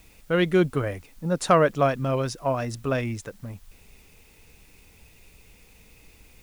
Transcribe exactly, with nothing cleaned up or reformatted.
Very good, Greg. And the turret light mower's eyes blazed at me.